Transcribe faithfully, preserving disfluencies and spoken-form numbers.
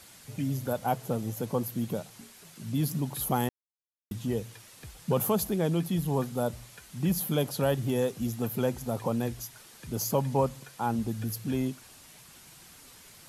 piece that acts as the second speaker. This looks fine here. But first thing I noticed was that this flex right here is the flex that connects the subboard and the display